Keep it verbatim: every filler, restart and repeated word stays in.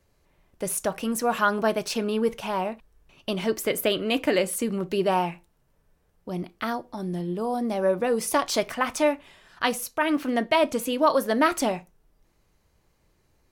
The stockings were hung by the chimney with care, in hopes that Saint Nicholas soon would be there. When out on the lawn there arose such a clatter, I sprang from the bed to see what was the matter.